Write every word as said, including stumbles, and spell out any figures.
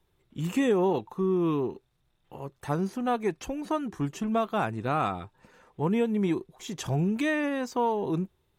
이게요, 그 어, 단순하게 총선 불출마가 아니라 원 의원님이 혹시 정계에서 은,